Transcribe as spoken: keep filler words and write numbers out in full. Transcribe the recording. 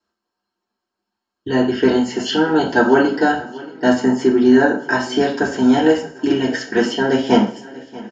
La diferenciación metabólica, la sensibilidad a ciertas señales y la expresión de genes.